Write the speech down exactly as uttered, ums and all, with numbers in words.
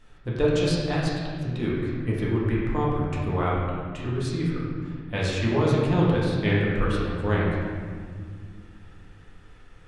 The Duchess asked the Duke if it would be proper to go out to receive her, as she was a countess and a person of rank.